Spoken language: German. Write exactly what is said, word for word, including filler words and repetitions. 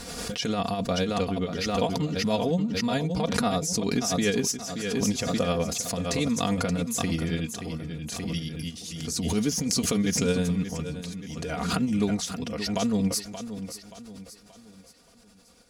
Bachelorarbeit darüber gesprochen, warum mein Podcast so ist, wie er ist. Und ich habe da was von Themenankern erzählt und wie ich versuche, Wissen zu vermitteln und wie der Handlungs- oder Spannungs-